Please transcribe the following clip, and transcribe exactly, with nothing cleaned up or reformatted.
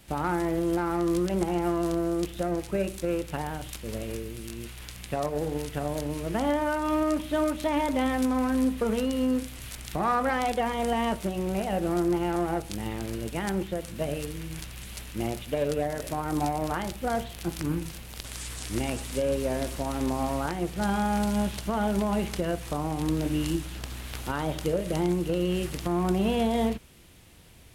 Far lonely now, so quickly passed away. Toll, toll the bell, so sad and mournfully. For right eye laughing little Nell of Narragansett Bay. Next day her form all lifeless, uh-uh. Next day her form all lifeless, was washed upon the beach. I stood and gazed upon it.